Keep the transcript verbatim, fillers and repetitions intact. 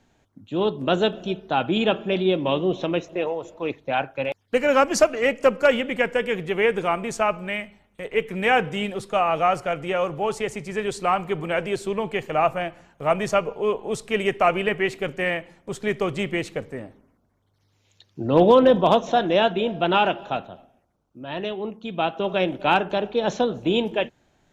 जो मजहब की ताबीर अपने लिए मौजू समझते हो उसको इख्तियार करें। लेकिन गांधी साहब, एक तबका ये भी कहता है कि जावेद गांधी साहब ने एक नया दीन उसका आगाज कर दिया और बहुत सी ऐसी चीज़ें जो इस्लाम के बुनियादी असूलों के खिलाफ हैं, गांधी साहब उसके लिए तावीलें पेश करते हैं, उसके लिए तौजीह पेश करते हैं। लोगों ने बहुत सा नया दीन बना रखा था, मैंने उनकी बातों का इनकार करके असल दीन का